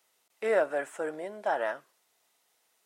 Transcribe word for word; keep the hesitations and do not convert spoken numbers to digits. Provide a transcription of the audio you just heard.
överförmyndare,